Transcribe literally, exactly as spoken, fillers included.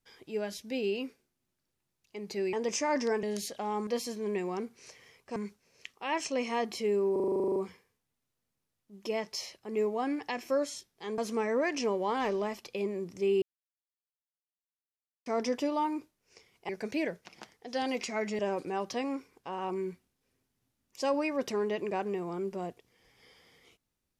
U S B into, and the charger is, um, this is the new one. Um, I actually had to get a new one at first, and as my original one, I left in the charger too long and your computer, and then it charged it out melting. Um, so we returned it and got a new one, but